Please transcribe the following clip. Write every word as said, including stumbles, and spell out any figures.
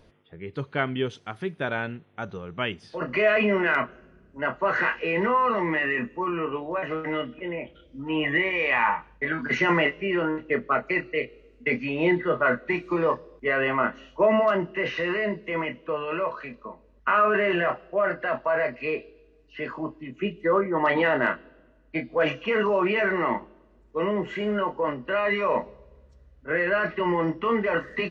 ya que estos cambios afectarán a todo el país. Porque hay una, una faja enorme del pueblo uruguayo que no tiene ni idea de lo que se ha metido en este paquete de quinientos artículos y además, como antecedente metodológico, abre las puertas para que se justifique hoy o mañana que cualquier gobierno con un signo contrario redacte un montón de artículos